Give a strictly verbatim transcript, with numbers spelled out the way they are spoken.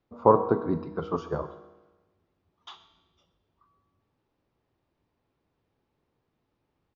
Forta crítica social.